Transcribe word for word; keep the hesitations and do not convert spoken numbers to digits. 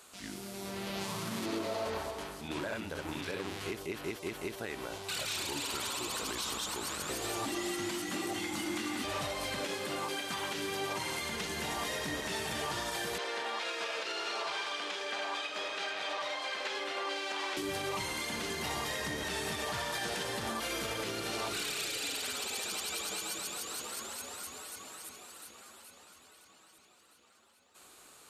noranta punt zero F M. Escolta el que més s'escolta.